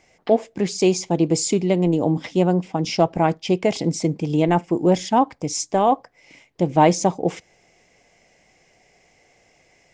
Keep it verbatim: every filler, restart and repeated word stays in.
of proses wat die besoedeling in die omgewing van Shoprite Checkers in Sint Helena veroorsaak, te staak, te wysig of